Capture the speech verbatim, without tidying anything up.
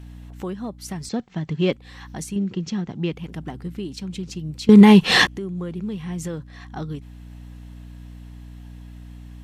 phối hợp sản xuất và thực hiện. À, xin kính chào tạm biệt, hẹn gặp lại quý vị trong chương trình trưa nay từ mười đến mười hai giờ. À, gửi